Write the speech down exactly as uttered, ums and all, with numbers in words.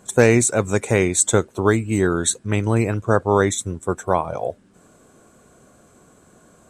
The first phase of the case took three years, mainly in preparation for trial.